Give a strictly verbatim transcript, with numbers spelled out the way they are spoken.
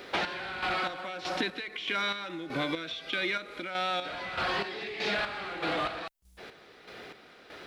तपस्तितिक्षानुभवश्च यत्र